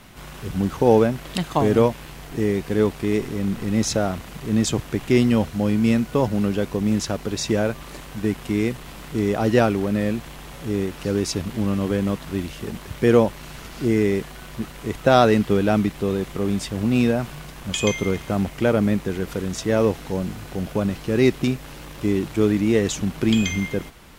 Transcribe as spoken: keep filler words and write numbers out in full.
es muy joven, es joven. pero eh, creo que en, en, esa, en esos pequeños movimientos uno ya comienza a apreciar de que eh, hay algo en él eh, que a veces uno no ve en otro dirigente. Pero eh, está dentro del ámbito de Provincias Unidas. Nosotros estamos claramente referenciados con, con Juan Schiaretti, que yo diría es un primus inter